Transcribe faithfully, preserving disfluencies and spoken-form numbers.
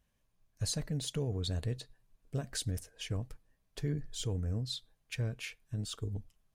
A second store was added, blacksmith shop, two sawmills, church and school.